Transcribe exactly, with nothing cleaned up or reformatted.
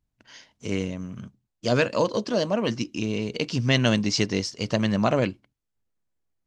Em, y a ver, ot- otra de Marvel, ti- eh, X-Men noventa y siete es, es también de Marvel.